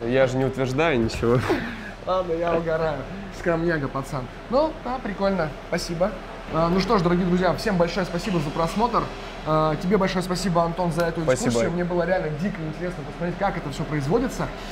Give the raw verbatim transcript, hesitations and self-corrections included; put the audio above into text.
Я же не утверждаю ничего. Ладно, я угораю. Скромняга, пацан. Ну, да, прикольно. Спасибо. Ну что ж, дорогие друзья, всем большое спасибо за просмотр. Тебе большое спасибо, Антон, за эту экскурсию. Спасибо. Мне было реально дико интересно посмотреть, как это все производится.